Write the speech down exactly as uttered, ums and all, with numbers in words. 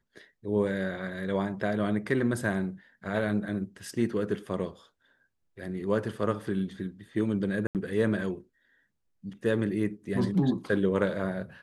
ولو عن لو هنتكلم مثلا عن عن عن تسلية وقت الفراغ. يعني وقت الفراغ في ال- في, ال- في يوم البني آدم بيبقى ياما قوي. بتعمل ايه يعني؟ مظبوط. بتسلي ورقة،